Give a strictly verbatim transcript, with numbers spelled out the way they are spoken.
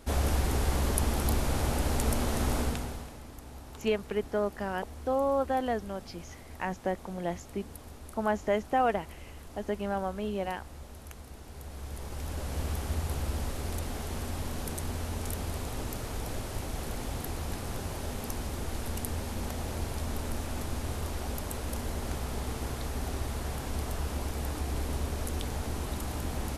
Siempre tocaba todas las noches, hasta como las ti- como hasta esta hora, hasta que mi mamá me dijera,